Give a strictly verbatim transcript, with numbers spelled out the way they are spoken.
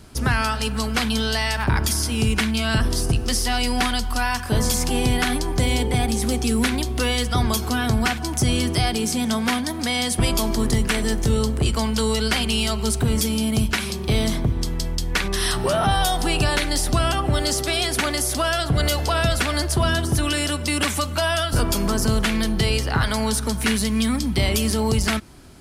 Smile even when you laugh, I can see it in your eyes. Deep inside you wanna cry, cause you're scared I ain't there. Daddy's with you in your prayers, no more crying, wiping tears. Daddy's here, no more the mess. We gon' pull together through, we gon' do it. Lady, uncle's crazy in it, yeah. We're all we got in this world. When it spins, when it swirls, when it whirls, when it twirls. Two little beautiful girls, looking puzzled in the days. I know it's confusing you, Daddy's always on